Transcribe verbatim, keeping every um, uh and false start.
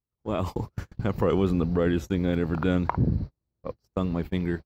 Wow, that probably wasn't the brightest thing I'd ever done. Oh, stung my finger.